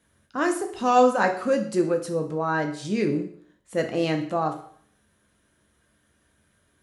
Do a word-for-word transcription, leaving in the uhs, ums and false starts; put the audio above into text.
"I suppose I could do it to oblige you," said Anne thoughtfully.